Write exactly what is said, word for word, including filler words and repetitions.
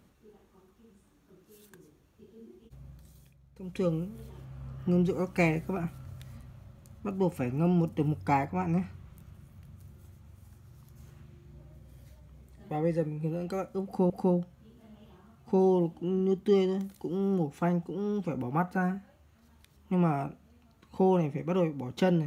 Thông thường ngâm rượu ắc kè các bạn bắt buộc phải ngâm một được một cái các bạn nhé. Và bây giờ mình hướng dẫn các bạn ướp khô khô khô cũng như tươi thôi, cũng một phanh cũng phải bỏ mắt ra, nhưng mà khô này phải bắt đầu bỏ chân này.